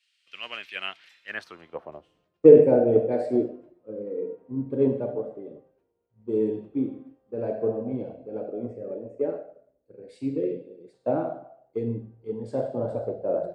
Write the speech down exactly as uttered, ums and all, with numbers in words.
Patronal Valenciana en estos micrófonos. Cerca de casi eh, un treinta por ciento del P I B de la economía de la provincia de Valencia reside, está en, en esas zonas afectadas.